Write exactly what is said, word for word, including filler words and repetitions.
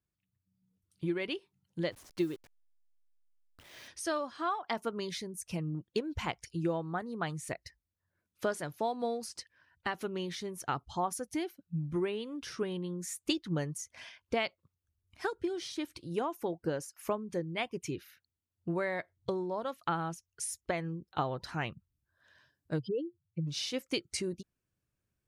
You ready? Let's do it. So, how affirmations can impact your money mindset? First and foremost, affirmations are positive, brain-training statements that help you shift your focus from the negative, where a lot of us spend our time, okay, and shift it to the